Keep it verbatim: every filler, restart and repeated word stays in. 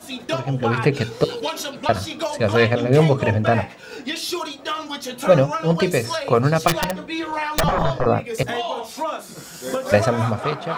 Por ejemplo, viste que todo, claro, si haces el guión, vos querés ventana. Bueno, un tip es, con una página, perdón, para esa misma fecha.